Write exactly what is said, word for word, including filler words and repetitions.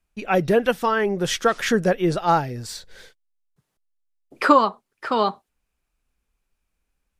identifying the structure that is eyes. Cool, cool.